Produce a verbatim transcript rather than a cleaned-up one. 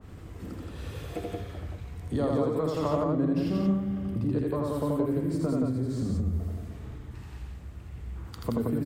Ja, so etwas schreiben Menschen, die etwas von der Finsternis wissen. Von der